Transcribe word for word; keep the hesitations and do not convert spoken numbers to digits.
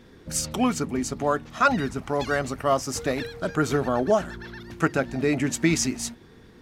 Exclusively support hundreds of programs across the state that preserve our water, protect endangered species,